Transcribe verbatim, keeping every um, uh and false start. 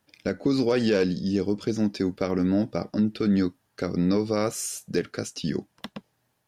La cause royale y est représentée au Parlement par Antonio Cánovas del Castillo.